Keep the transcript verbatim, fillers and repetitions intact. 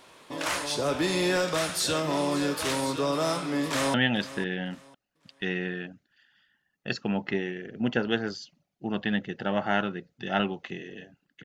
شبیه بچه های تو دارم میام. También este eh, es como que muchas veces uno tiene que trabajar de, de algo que, que